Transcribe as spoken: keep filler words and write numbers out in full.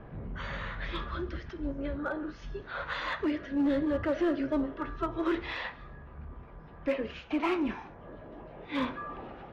No aguanto esto ni un día más, Lucía. Voy a terminar en la cárcel, ayúdame, por favor. Pero hiciste daño. No.